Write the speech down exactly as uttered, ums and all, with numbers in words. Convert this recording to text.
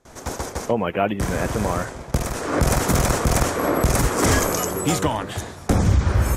Oh my god, he's using an S M R. He's gone.